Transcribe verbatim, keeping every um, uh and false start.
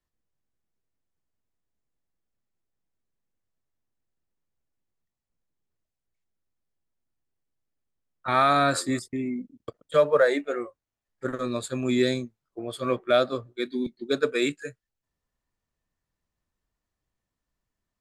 Ah, sí, sí, lo he escuchado por ahí, pero, pero no sé muy bien cómo son los platos. ¿Qué, tú, tú qué te pediste?